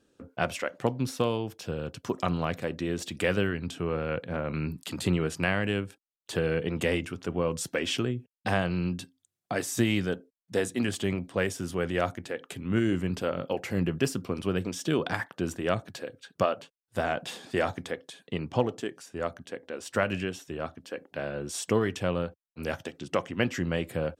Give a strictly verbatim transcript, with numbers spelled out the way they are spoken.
abstract problem solve, to, to put unlike ideas together into a um, continuous narrative, to engage with the world spatially. And I see that there's interesting places where the architect can move into alternative disciplines where they can still act as the architect, but that the architect in politics, the architect as strategist, the architect as storyteller, and the architect as documentary maker